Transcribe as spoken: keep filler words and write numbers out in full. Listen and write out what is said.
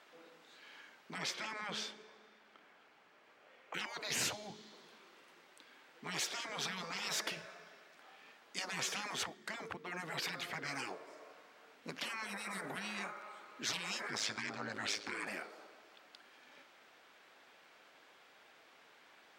Nós temos a Unisul, nós temos a Unesc e nós temos o campo da Universidade Federal. Então, a Araranguá já é uma cidade universitária.